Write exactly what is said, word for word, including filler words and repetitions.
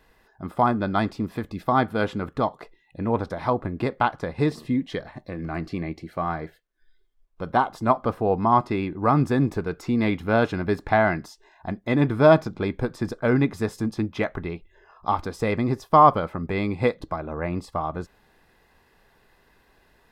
and find the nineteen fifty-five version of Doc in order to help him get back to his future in nineteen eighty-five. But that's not before Marty runs into the teenage version of his parents and inadvertently puts his own existence in jeopardy after saving his father from being hit by Lorraine's father's.